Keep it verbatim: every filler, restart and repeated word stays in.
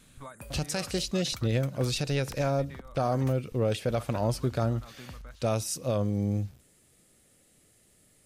Tatsächlich nicht, nee. Also ich hätte jetzt eher damit, oder ich wäre davon ausgegangen, dass, ähm,